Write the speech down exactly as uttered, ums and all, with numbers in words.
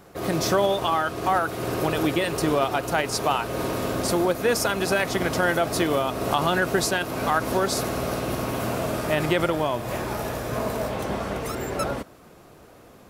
Control our arc when it, we get into a, a tight spot. So with this, I'm just actually going to turn it up to a one hundred percent arc force and give it a weld.